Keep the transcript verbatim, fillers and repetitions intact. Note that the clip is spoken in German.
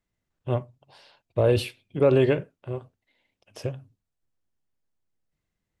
Ja, weil ich überlege, ja, erzähl.